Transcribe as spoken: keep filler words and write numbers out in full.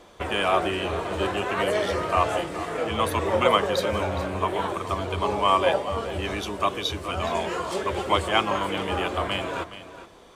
Che ha dei, degli ottimi risultati. Il nostro problema è che essendo un lavoro prettamente manuale i risultati si vedono dopo qualche anno, non immediatamente.